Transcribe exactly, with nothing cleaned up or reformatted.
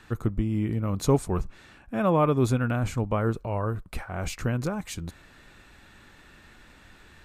It could be, you know, and so forth. And a lot of those international buyers are cash transactions.